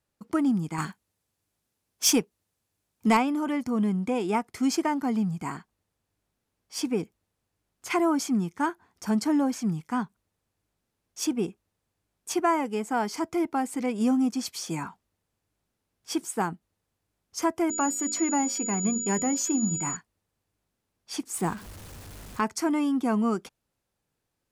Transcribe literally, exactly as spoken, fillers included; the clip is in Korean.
육 분입니다. 십. 나인홀을 도는데 약 두 시간 걸립니다. 십일. 차로 오십니까? 전철로 오십니까? 십이. 치바역에서 셔틀버스를 이용해 주십시오. 십삼. 셔틀버스 출발 시간은 여덟 시입니다. 십사. 악천후인 경우